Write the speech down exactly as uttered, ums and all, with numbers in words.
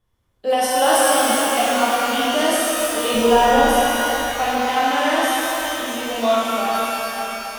Les flors són hermafrodites, ligulades, pentàmeres i zigomorfes.